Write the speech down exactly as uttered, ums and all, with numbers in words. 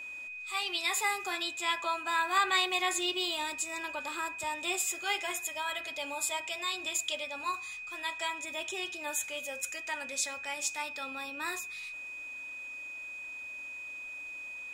はい、皆さんこんにちは、こんばんは。マイメロ ジービーよんいちなな ことはっちゃんです。すごい画質が悪くて申し訳ないんですけれども、こんな感じでケーキのスクイーズを作ったので紹介したいと思います。